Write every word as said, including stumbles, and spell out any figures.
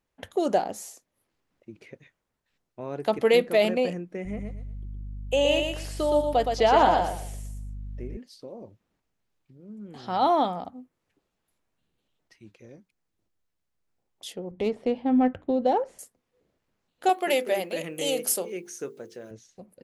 कटकू दास। ठीक है। और कपड़े कितने कपड़े पहने पहनते हैं? एक सौ पचास। डेढ़ सौ। हम्म हाँ, ठीक है। छोटे से है मटकू दास, कपड़े कपड़े पहने पहने एक सौ एक सौ पचास।